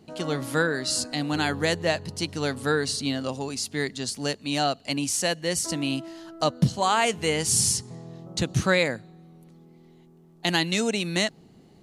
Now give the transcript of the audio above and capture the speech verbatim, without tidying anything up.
particular verse, and when I read that particular verse, you know, the Holy Spirit just lit me up, and he said this to me: apply this to prayer. And I knew what he meant